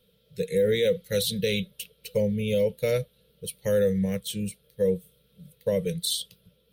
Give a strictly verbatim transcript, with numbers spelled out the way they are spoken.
The area of present-day Tomioka was part of Mutsu Province.